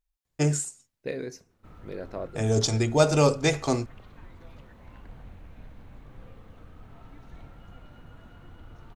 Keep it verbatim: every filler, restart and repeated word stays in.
Es Tevez. Mira, estaba en el ochenta y cuatro descont...